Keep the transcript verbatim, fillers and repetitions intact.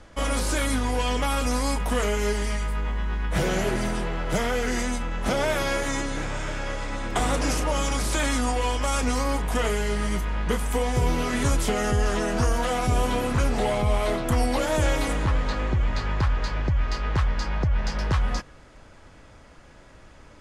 Before you turn around and walk away.